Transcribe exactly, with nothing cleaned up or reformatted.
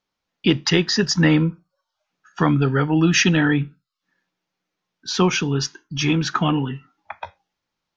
It takes its name from the revolutionary socialist James Connolly.